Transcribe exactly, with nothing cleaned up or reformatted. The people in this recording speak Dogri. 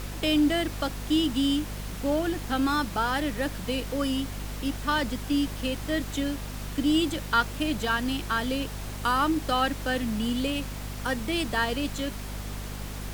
टेंडर पक्की गी गोल थमां बाह्र रखदे होई हिफाजती खेतर च क्रीज आखे जाने आह्‌ले आम तौर पर नीले अद्धे दायरे च